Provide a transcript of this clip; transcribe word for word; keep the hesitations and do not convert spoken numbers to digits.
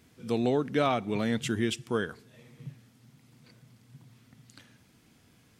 the Lord God will answer his prayer.